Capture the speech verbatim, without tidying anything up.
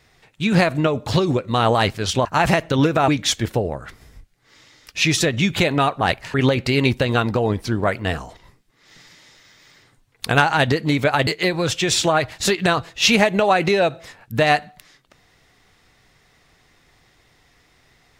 You have no clue what my life is like. I've had to live out weeks before. She said, you cannot like relate to anything I'm going through right now. And I, I didn't even, I, it was just like, see, now she had no idea that